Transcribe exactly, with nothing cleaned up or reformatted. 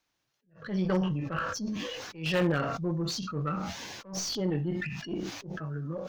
La présidente du parti est Jana Bobosikova, ancienne députée au Parlement